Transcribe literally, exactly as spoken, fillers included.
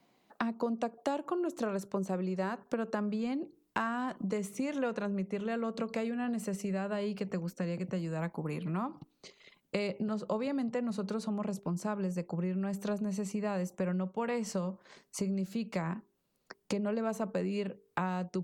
a contactar con nuestra responsabilidad, pero también a decirle o transmitirle al otro que hay una necesidad ahí que te gustaría que te ayudara a cubrir, ¿no? Eh, nos, obviamente nosotros somos responsables de cubrir nuestras necesidades, pero no por eso significa que no le vas a pedir a tu